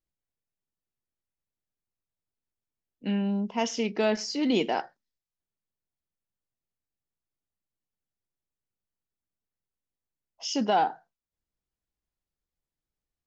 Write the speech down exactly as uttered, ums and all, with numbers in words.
嗯，它是一个虚拟的。是的。